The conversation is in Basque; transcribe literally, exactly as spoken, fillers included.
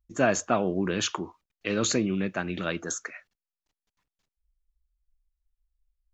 Bizitza ez dago gure esku, edozein unetan hil gaitezke.